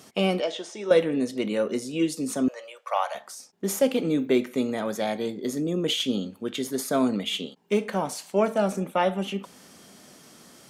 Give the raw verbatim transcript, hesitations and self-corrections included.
and as you'll see later in this video, is used in some of the new products. The second new big thing that was added is a new machine, which is the sewing machine. It costs four thousand five hundred